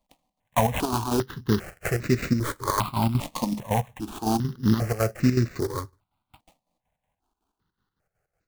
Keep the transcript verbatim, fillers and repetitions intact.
Außerhalb des tschechischen Sprachraums kommt auch die Form Navrátil vor.